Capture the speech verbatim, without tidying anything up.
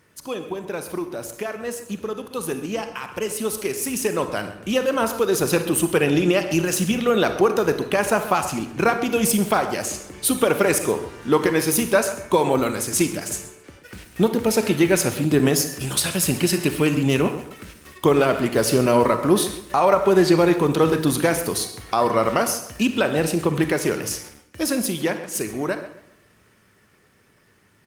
Encuentras frutas, carnes y productos del día a precios que sí se notan. Y además puedes hacer tu súper en línea y recibirlo en la puerta de tu casa fácil, rápido y sin fallas. Súper fresco. Lo que necesitas, como lo necesitas. ¿No te pasa que llegas a fin de mes y no sabes en qué se te fue el dinero? Con la aplicación Ahorra Plus, ahora puedes llevar el control de tus gastos, ahorrar más y planear sin complicaciones. Es sencilla, segura